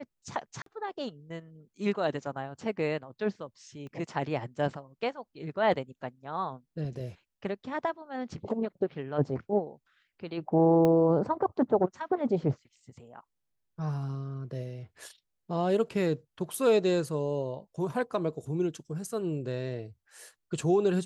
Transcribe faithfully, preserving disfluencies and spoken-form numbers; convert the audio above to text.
차, 차분하게 읽는, 읽어야 되잖아요. 책은 어쩔 수 없이 그 자리에 앉아서 계속 읽어야 되니까요. 네네. 그렇게 하다 보면 집중력도 길러지고, 그리고 성격도 조금 차분해지실 수 있으세요. 아, 네. 아, 이렇게 독서에 대해서 고- 할까 말까 고민을 조금 했었는데, 그 조언을